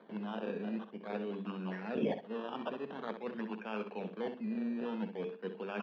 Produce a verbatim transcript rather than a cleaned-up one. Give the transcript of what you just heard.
Una mystical lineal, am pregătit un raport medical complet, nu, nu pot specula